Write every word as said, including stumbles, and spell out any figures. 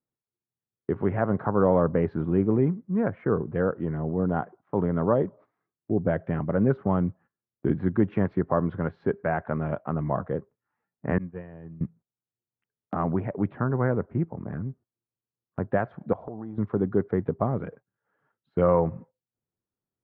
If we haven't covered all our bases legally, yeah, sure, there, you know, we're not fully in the right, we'll back down. But on this one, there's a good chance the apartment's going to sit back on the on the market, and then uh, we ha- we turned away other people, man. Like that's the whole reason for the good faith deposit. So